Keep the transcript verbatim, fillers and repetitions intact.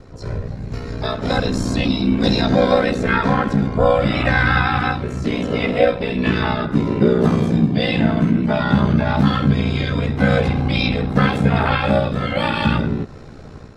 I'm gonna sing with your voice, I want to pour it out. The seas can't help it now, the rocks have been unbound. I'll humble you with thirty feet across the hollow ground.